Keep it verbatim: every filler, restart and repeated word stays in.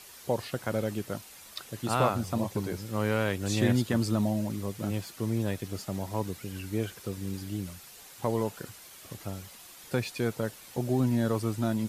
Porsche Carrera G T. Taki A, sławny samochód jest. Ojej, no z nie silnikiem z Le Mans i w ogóle. Nie wspominaj tego samochodu, przecież wiesz, kto w nim zginął. Paul Walker. To tak. Jesteście tak ogólnie rozeznani